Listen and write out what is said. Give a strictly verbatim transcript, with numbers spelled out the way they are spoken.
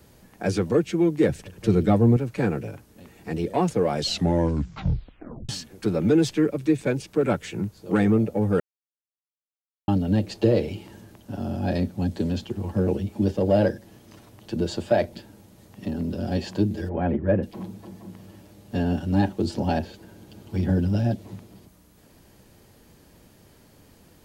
as a virtual gift to the Government of Canada, and he authorized small to the Minister of Defense Production, Raymond O'Hurley. On the next day, uh, I went to Mister O'Hurley with a letter to this effect, and uh, I stood there while he read it, uh, and that was the last we heard of that.